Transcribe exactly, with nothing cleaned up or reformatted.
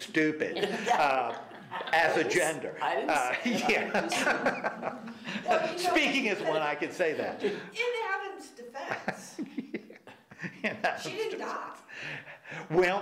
stupid uh, as a gender. I didn't say uh, yeah. Well, you know, speaking as one, I can say that. In Adam's defense, yeah. In Adam's she didn't defense. die. Well.